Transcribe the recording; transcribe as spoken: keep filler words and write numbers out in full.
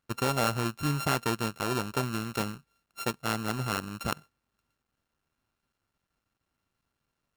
或者我去尖沙咀定九龍公園徑食晏飲下午茶。